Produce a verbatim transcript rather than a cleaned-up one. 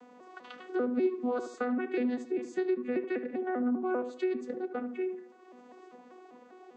The week was simultaneously celebrated in a number of states in the country.